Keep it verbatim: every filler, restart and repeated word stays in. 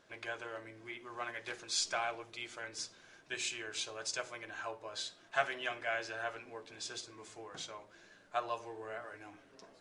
Together, I mean, we, we're running a different style of defense this year, so that's definitely going to help us, having young guys that haven't worked in the system before. So I love where we're at right now.